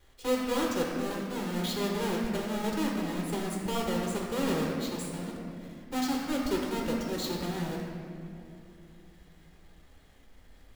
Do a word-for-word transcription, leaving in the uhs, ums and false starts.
He wanted more than she had lived with her recognize that his father was a bully, she said, and she hoped to keep it till she died.